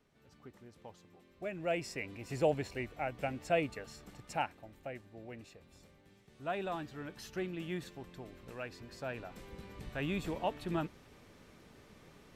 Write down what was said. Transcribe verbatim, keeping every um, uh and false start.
as quickly as possible. When racing, it is obviously advantageous to tack on favourable wind shifts. Ley lines are an extremely useful tool for the racing sailor. They use your optimum